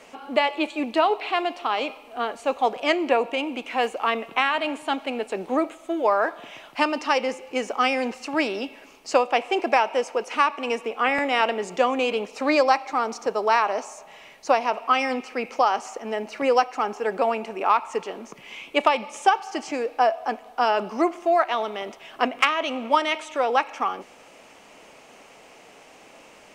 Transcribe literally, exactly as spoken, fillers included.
that if you dope hematite, uh, so-called N-doping, because I'm adding something that's a group four, hematite is, is iron three. So if I think about this, what's happening is the iron atom is donating three electrons to the lattice. So I have iron three plus, and then three electrons that are going to the oxygens. If I substitute a, a, a group four element, I'm adding one extra electron.